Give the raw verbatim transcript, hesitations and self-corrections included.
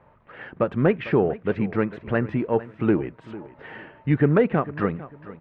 But make sure that he drinks plenty of fluids. You can make up drink